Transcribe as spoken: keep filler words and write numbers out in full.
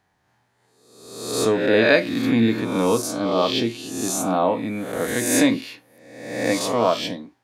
So playback between liquid notes and logic is now in perfect sync. Thanks for watching.